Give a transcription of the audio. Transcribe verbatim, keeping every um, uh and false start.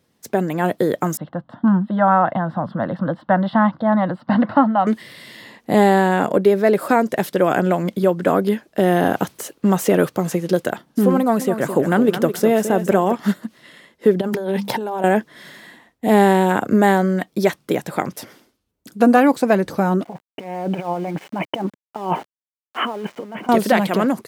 spänningar i ansiktet. Mm. För jag är en sån som är liksom lite spänd i käken, jag är lite spänd i pannan. Eh, och det är väldigt skönt efter då en lång jobbdag eh, att massera upp ansiktet lite. Så mm. får man igång cirkulationen, vilket också är så här bra. Huden blir klarare. Eh, men jätte, jätteskönt. Den där är också väldigt skön och eh, bra längs nacken. Ja, hals och nacke. Ja, för där kan man också